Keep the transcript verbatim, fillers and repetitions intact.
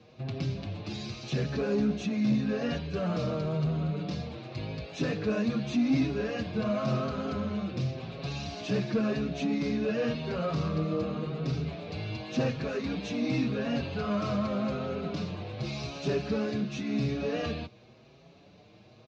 Čekajući vetar, čekajući vetar, čekajući vetar, čekajući vetar, čekajući vetar.